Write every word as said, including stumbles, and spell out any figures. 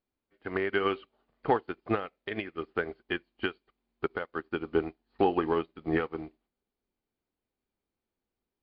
tomatoes. Of course, it's not any of those things. It's just the peppers that have been slowly roasted in the oven.